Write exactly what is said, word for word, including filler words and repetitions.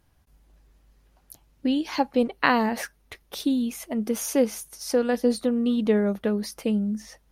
We have been asked to cease and desist, so let us do neither of those things.